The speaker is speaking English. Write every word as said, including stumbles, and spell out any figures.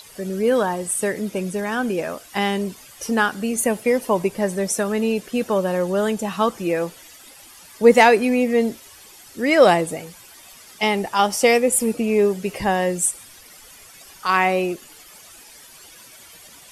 and realize certain things around you, and to not be so fearful, because there's so many people that are willing to help you without you even realizing. And I'll share this with you because I